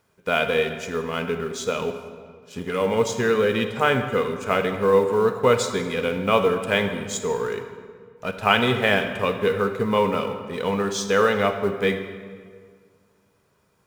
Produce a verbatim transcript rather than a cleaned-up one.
At that age, she reminded herself, she could almost hear Lady Tineko chiding her over requesting yet another Tengu story. A tiny hand tugged at her kimono, the owner staring up with big